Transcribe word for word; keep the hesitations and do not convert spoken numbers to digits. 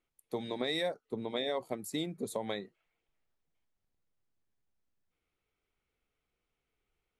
تمنمية، تمنمية وخمسين، تسعمية.